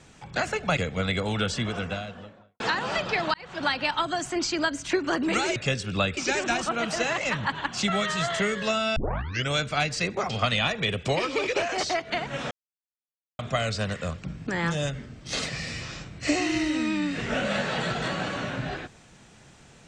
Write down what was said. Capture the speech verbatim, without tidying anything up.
I think my kid, when they get older, see what their dad looks like. I don't think your wife would like it, although since she loves True Blood, maybe. Right, kids would like it. That, that's what I'm saying. She watches True Blood. You know, if I'd say, well, honey, I made a porn, look at this. Vampires in it, though. Yeah. yeah.